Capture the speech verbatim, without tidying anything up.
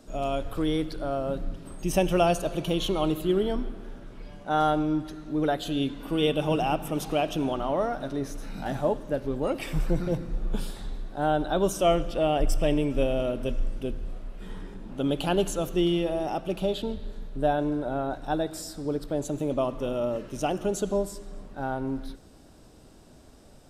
uh, create a decentralized application on Ethereum. And we will actually create a whole app from scratch in one hour. At least I hope that will work. And I will start uh, explaining the, the, the, the mechanics of the uh, application. Then uh, Alex will explain something about the design principles. And